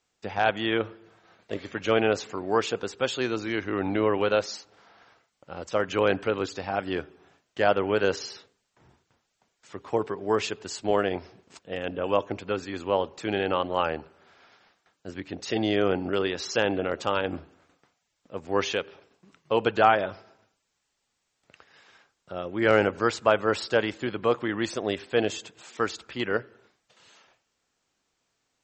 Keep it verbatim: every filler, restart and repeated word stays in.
to have you. Thank you for joining us for worship, especially those of you who are newer with us. Uh, it's our joy and privilege to have you gather with us for corporate worship this morning. And uh, welcome to those of you as well tuning in online as we continue and really ascend in our time of worship. Obadiah. Uh, we are in a verse-by-verse study through the book. We recently finished First Peter.